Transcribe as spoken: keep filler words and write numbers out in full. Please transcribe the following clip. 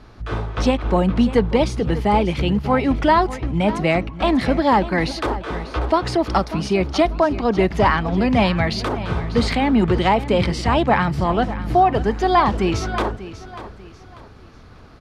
Checkpoint biedt de beste beveiliging voor uw cloud, netwerk en gebruikers. Paksoft adviseert Checkpoint producten aan ondernemers. Bescherm uw bedrijf tegen cyberaanvallen voordat het te laat is.